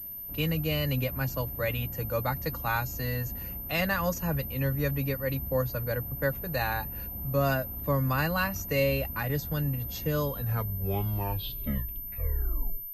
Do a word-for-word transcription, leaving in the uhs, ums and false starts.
in again and get myself ready to go back to classes. And I also have an interview I have to get ready for, so I've got to prepare for that. But for my last day, I just wanted to chill and have one last day.